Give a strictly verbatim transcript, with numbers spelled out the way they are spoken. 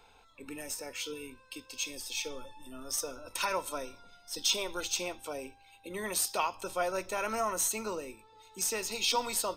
it'd be nice to actually get the chance to show it. You know, it's a, a title fight. It's a champ versus champ fight. And you're going to stop the fight like that? I mean, on a single leg. He says, hey, show me something.